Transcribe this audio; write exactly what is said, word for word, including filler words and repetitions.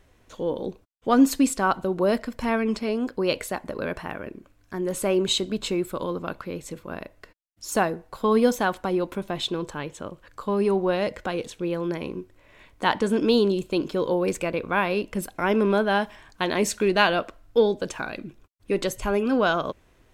at all. Once we start the work of parenting, we accept that we're a parent, and the same should be true for all of our creative work. So, call yourself by your professional title. Call your work by its real name. That doesn't mean you think you'll always get it right, because I'm a mother and I screw that up all the time. You're just telling the world